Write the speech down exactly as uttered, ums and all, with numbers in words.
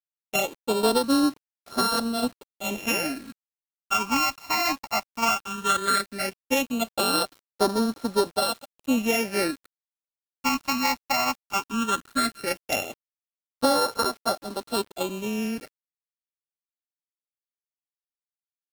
that solidity, calmness, and aim. And you have a part in your life may signify the need to get back to your roots. Center yourself or even press yourself. Prayer also indicates a need